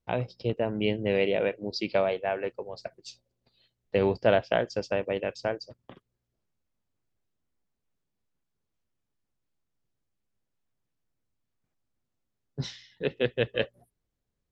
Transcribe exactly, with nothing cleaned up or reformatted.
¿Sabes que también debería haber música bailable como salsa? ¿Te gusta la salsa? ¿Sabes bailar salsa?